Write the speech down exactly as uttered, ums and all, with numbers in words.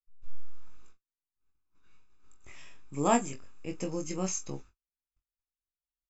владик это владивосток